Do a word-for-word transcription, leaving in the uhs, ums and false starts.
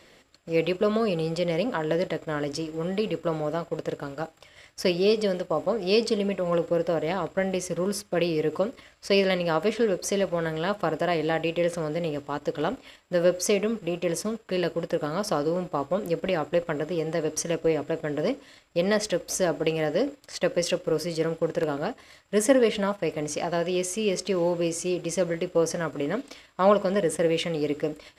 A diploma in engineering அல்லது technology only diploma தான் கொடுத்துருக்காங்க. ஸோ ஏஜ் வந்து பார்ப்போம். ஏஜ் லிமிட் உங்களுக்கு பொறுத்த வரையா அப்ரெண்டிஸ் ரூல்ஸ் படி இருக்கும். ஸோ இதில் நீங்கள் அஃபிஷியல் வெப்சைட்டில் போனாங்களா ஃபர்தராக எல்லா டீட்டெயில்ஸும் வந்து நீங்கள் பார்த்துக்கலாம். இந்த வெப்சைட்டும் டீட்டெயில்ஸும் கீழே கொடுத்துருக்காங்க. ஸோ அதுவும் பார்ப்போம். எப்படி அப்ளை பண்ணுறது, எந்த வெப்சைட்டில் போய் அப்ளை பண்ணுறது, என்ன ஸ்டெப்ஸ் அப்படிங்கிறது ஸ்டெப் பை ஸ்டெப் ப்ரொசீஜரும் கொடுத்துருக்காங்க. ரிசர்வேஷன் ஆஃப் வேகன்சி, அதாவது SC ST OBC disability person அப்படின்னா அவங்களுக்கு வந்து ரிசர்வேஷன் இருக்குது.